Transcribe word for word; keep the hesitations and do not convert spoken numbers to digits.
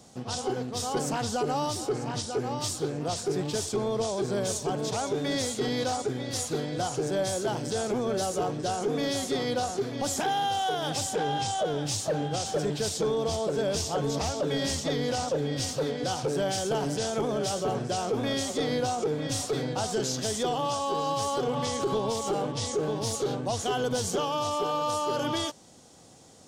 سرزنان وقتی که تو روزه پرچم میگیرم لحظه لحظه رو لبم دم میگیرم وقتی که تو روزه پرچم میگیرم لحظه لحظه رو لبم دم میگیرم از عشق یار میخونم با قلب زار میخونم